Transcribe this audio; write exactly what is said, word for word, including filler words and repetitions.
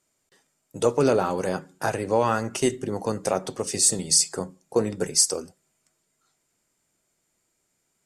Dopo la laurea, arrivò anche il primo contratto professionistico, con il Bristol.